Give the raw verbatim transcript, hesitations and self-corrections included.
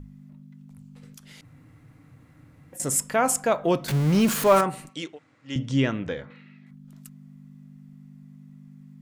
Сказка от мифа и от легенды.